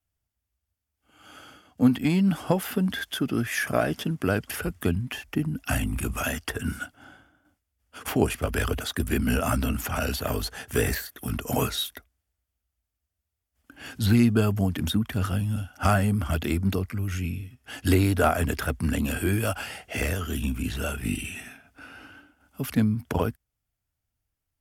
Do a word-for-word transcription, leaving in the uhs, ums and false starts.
Und ihn hoffend zu durchschreiten bleibt vergönnt den Eingeweihten. Furchtbar wäre das Gewimmel andernfalls aus West und Ost. Seber wohnt im Souterrain, Heim hat eben dort Logis, Leder eine Treppenlänge höher, Hering vis-à-vis. Auf dem Brück